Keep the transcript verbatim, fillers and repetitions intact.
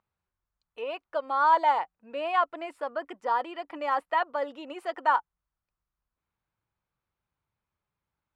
एह् कमाल ऐ! में अपने सबक जारी रक्खने आस्तै बलगी निं सकदा।